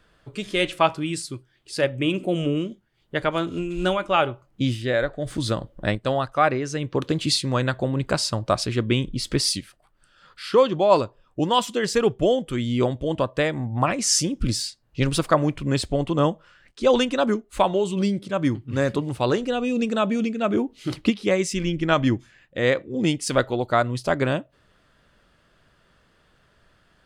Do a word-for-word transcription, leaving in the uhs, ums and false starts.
O que, que é de fato isso? Isso é bem comum e acaba não é claro. E gera confusão. É, então a clareza é importantíssimo aí na comunicação, tá? Seja bem específico. Show de bola! O nosso terceiro ponto, e é um ponto até mais simples, a gente não precisa ficar muito nesse ponto não, que é o link na bio, o famoso link na bio, né? Todo mundo fala link na bio, link na bio, link na bio. O que, que é esse link na bio? É um link que você vai colocar no Instagram